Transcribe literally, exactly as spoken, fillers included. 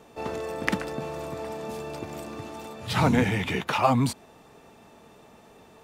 자네에게 감사.